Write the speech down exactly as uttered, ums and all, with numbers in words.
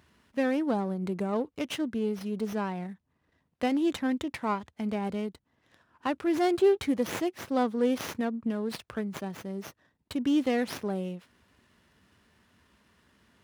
"Very well, Indigo, it shall be as you desire." Then he turned to Trot and added, "I present you to the six lovely snub-nosed princesses, to be their slave."